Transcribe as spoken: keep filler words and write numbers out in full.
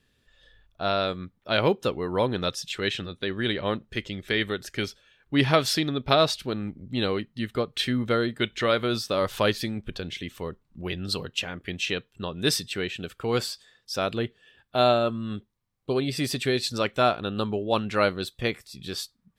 Um, I hope that we're wrong in that situation, that they really aren't picking favorites, because we have seen in the past when, you know, you've got two very good drivers that are fighting potentially for wins or championship. Not in this situation, of course, sadly. Um, but when you see situations like that and a number one driver is picked, you just